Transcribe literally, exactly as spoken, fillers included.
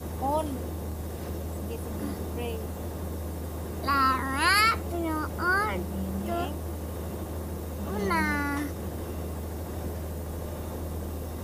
On. Sige, sige. Pray. Salamat, Pinoon. Una.